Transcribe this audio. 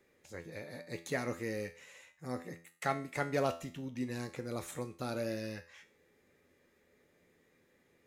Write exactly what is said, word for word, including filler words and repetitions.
Sai che È, è chiaro che, no, che cambi- cambia l'attitudine anche nell'affrontare.